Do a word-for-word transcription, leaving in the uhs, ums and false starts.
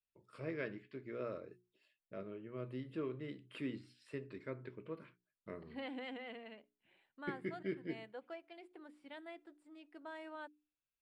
海外に行くときは、あの、今まで以上に注意せんといかんってことだ。うん。まあそうですね。どこ行くにしても知らない土地に行く場合は